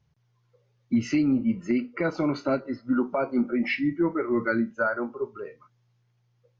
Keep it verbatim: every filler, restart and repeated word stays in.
I segni di zecca sono stati sviluppati in principio per localizzare un problema.